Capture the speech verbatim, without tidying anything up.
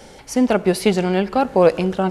Se entra più ossigeno nel corpo, entra